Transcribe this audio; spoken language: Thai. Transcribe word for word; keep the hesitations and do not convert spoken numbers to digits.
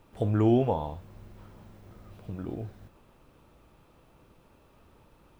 ผมรู้หมอผมรู้